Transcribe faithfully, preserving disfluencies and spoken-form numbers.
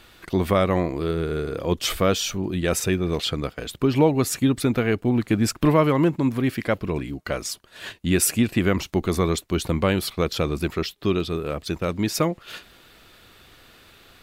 que levaram uh, ao desfecho e à saída de Alexandre Reis. Depois, logo a seguir, o Presidente da República disse que provavelmente não deveria ficar por ali o caso. E a seguir tivemos, poucas horas depois também, o Secretário de Estado das Infraestruturas a, a apresentar a admissão.